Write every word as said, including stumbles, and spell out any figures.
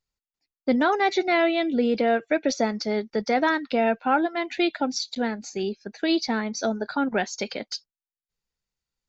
The nonagenarian leader represented the Davangere parliamentary constituency for three times on the Congress ticket.